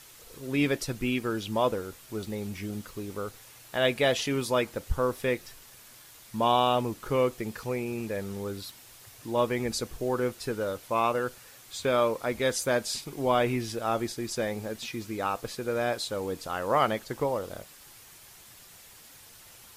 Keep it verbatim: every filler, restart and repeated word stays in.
Leave It to Beaver's mother was named June Cleaver. And I guess she was like the perfect mom who cooked and cleaned and was loving and supportive to the father. So I guess that's why he's obviously saying that she's the opposite of that. So it's ironic to call her that.